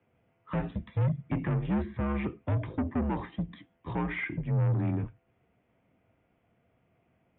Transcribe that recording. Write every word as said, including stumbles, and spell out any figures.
Rast est un vieux singe anthropomorphique proche du mandrill.